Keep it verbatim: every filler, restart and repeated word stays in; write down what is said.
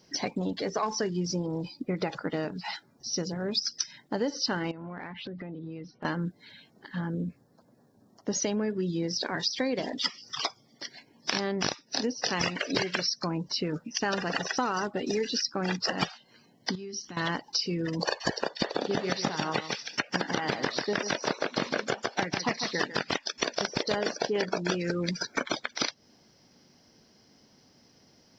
technique is also using your decorative scissors. Now this time we're actually going to use them um, the same way we used our straight edge. And this time you're just going to, it sounds like a saw, but you're just going to use that to give yourself an edge. This is our texture. This does give you